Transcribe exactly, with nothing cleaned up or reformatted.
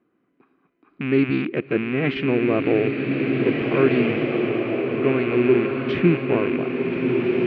maybe at the national level, the party going a little too far left.